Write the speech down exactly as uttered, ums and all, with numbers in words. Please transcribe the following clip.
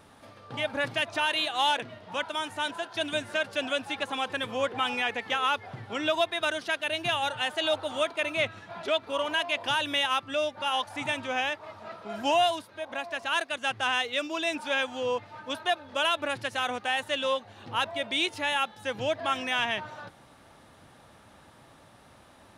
ये भ्रष्टाचारी और वर्तमान सांसद चंद्रवंशी सर चंद्रवंशी के समर्थन में वोट मांगने आए थे। क्या आप उन लोगों पे भरोसा करेंगे और ऐसे लोगों को वोट करेंगे जो कोरोना के काल में आप लोगों का ऑक्सीजन जो है वो उस पर भ्रष्टाचार कर जाता है, एम्बुलेंस जो है वो उस पर बड़ा भ्रष्टाचार होता है। ऐसे लोग आपके बीच है, आपसे वोट मांगने आए हैं।